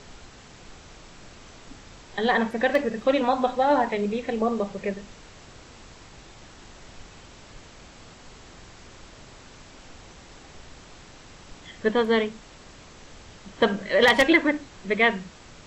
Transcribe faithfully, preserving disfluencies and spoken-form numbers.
لا انا افتكرتك بتدخلي المطبخ بقى وهتعمليه في المطبخ وكده. بتهزري؟ طب لا شكلك بت... بجد.